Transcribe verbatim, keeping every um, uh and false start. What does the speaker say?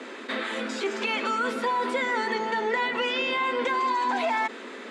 쉽게 웃어주는 건 날 위한 거야.